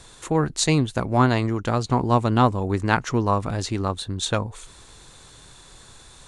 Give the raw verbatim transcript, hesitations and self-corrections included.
For it seems that one angel does not love another with natural love as he loves himself.